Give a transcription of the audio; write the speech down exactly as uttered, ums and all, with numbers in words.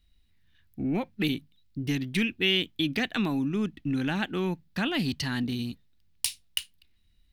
woɓɓe nder julɓe e gaɗa mawlud nulaaɗo kala hitaande.